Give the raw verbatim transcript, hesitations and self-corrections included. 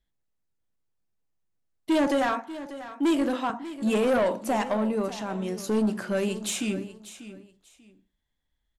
对呀，对呀，对呀，对呀，那个的话也有在欧六上面，所以你可以去。